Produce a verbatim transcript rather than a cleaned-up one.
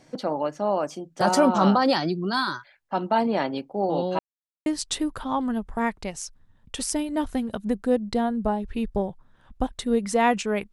적어서 나처럼 진짜 반반이 아니구나. 반반이 아니고 어. It is too common a practice to say nothing of the good done by people, but to exaggerate